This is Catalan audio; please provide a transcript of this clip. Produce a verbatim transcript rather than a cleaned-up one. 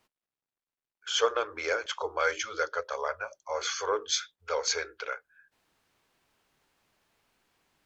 Són enviats com a ajuda catalana als fronts del centre.